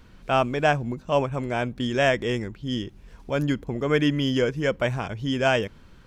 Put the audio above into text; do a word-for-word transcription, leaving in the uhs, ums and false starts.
ตามไม่ได้ผมเพิ่งเข้ามาทำงานปีแรกเองอะพี่วันหยุดผมก็ไม่ได้มีเยอะที่จะไปหาพี่ได้อย่าง